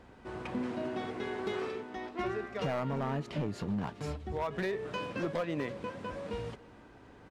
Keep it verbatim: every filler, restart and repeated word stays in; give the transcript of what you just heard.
Caramelized hazelnuts. Pour appeler le praliné.